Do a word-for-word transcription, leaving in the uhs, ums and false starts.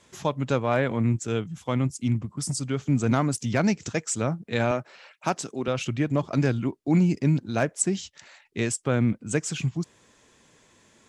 sofort mit dabei und äh, wir freuen uns, ihn begrüßen zu dürfen. Sein Name ist Yannick Drechsler. Er hat oder studiert noch an der Uni in Leipzig. Er ist beim Sächsischen Fußball